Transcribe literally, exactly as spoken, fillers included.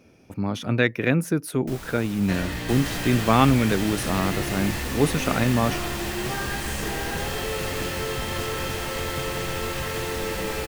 Aufmarsch an der Grenze zur Ukraine und den Warnungen der U S A, dass ein russischer Einmarsch